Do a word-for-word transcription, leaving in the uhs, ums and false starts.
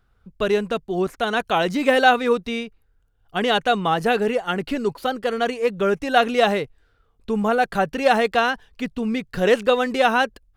पर्यंत पोहोचताना काळजी घ्यायला हवी होती आणि आता माझ्या घरी आणखी नुकसान करणारी एक गळती लागली आहे. तुम्हाला खात्री आहे का की तुम्ही खरेच गवंडी आहात?